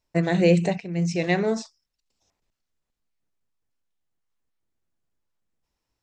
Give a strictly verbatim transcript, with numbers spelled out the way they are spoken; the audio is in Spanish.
además de estas que mencionamos?